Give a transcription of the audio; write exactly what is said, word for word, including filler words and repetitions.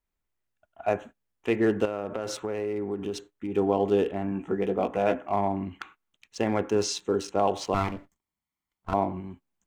I figured the best way would just be to weld it and forget about that. Um, same with this first valve slide. Um,